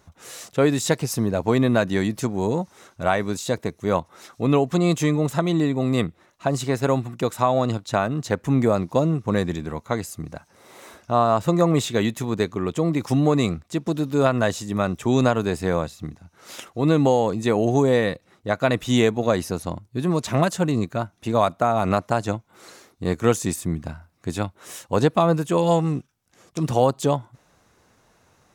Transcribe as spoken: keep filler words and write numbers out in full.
저희도 시작했습니다. 보이는 라디오 유튜브 라이브 시작됐고요. 오늘 오프닝 주인공 삼일일공님 한식의 새로운 품격 사원원 협찬 제품 교환권 보내드리도록 하겠습니다. 아, 송경민 씨가 유튜브 댓글로 쫑디 굿모닝 찌뿌드드한 날씨지만 좋은 하루 되세요 하셨습니다. 오늘 뭐 이제 오후에 약간의 비 예보가 있어서 요즘 뭐 장마철이니까 비가 왔다 안 왔다 하죠. 예, 그럴 수 있습니다. 그죠? 어젯밤에도 좀, 좀 더웠죠?